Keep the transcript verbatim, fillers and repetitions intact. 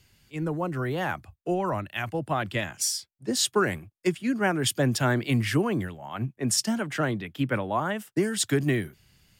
in the Wondery app or on Apple Podcasts. This spring, if you'd rather spend time enjoying your lawn instead of trying to keep it alive, there's good news.